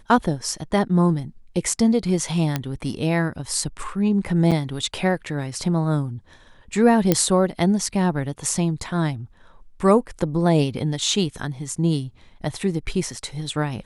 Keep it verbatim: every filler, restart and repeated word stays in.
Athos, at that moment, extended his hand with the air of supreme command which characterized him alone, drew out his sword and the scabbard at the same time, broke the blade in the sheath on his knee, and threw the pieces to his right.